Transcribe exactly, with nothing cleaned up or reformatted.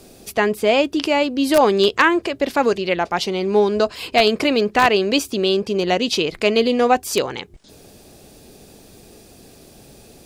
istanze etiche ai bisogni, anche per favorire la pace nel mondo e a incrementare investimenti nella ricerca e nell'innovazione.